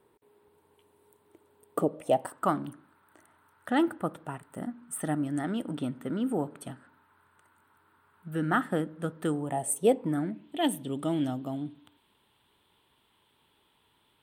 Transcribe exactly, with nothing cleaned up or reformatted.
Kop jak koń. Klęk podparty z ramionami ugiętymi w łokciach. Wymachy do tyłu raz jedną, raz drugą nogą.